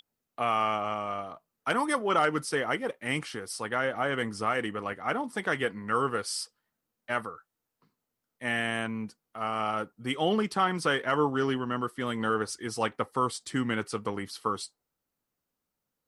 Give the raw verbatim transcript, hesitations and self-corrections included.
uh, I don't get what I would say. I get anxious. Like I, I have anxiety, but like, I don't think I get nervous ever. And uh, the only times I ever really remember feeling nervous is like the first two minutes of the Leafs' first